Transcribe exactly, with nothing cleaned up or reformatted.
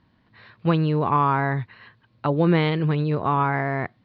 when you are a woman, when you are